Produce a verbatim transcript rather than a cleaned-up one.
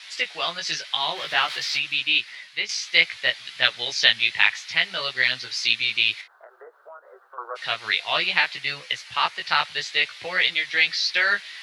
Stick Wellness is all about the C B D. This stick that that we'll send you packs ten milligrams of C B D. And this one is for recovery. All you have to do is pop the top of the stick, pour it in your drink, stir,